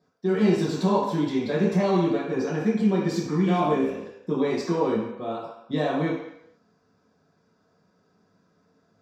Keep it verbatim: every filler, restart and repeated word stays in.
There is. There's a talk through, James. I did tell you about this, and I think you might disagree no. with the way it's going, but yeah, we're